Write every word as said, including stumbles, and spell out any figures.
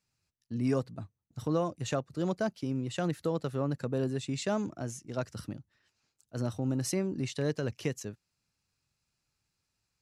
להיות בה. אנחנו לא ישר פותרים אותה, כי אם ישר נפתור אותה ולא נקבל את זה שהיא שם, אז היא רק תחמיר. אז אנחנו מנסים להשתלט על הקצב.